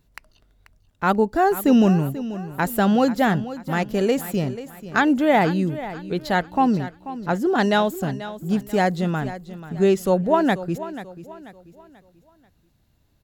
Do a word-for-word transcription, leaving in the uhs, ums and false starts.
Agokansi Munu, Asamoah Gyan, Michael Essien, Andre Ayew, Richard Comey, Azuma Nelson, Gifty Agyemang, Grace Obuona Christ.